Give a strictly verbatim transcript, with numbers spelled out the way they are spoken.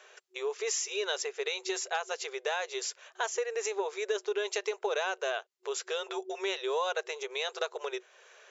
e oficinas referentes às atividades a serem desenvolvidas durante a temporada, buscando o melhor atendimento da comunidade.